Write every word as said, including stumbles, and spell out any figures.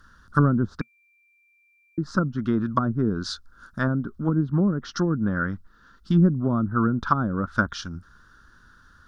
Her understanding is subjugated by his, and, what is more extraordinary, he had won her entire affection.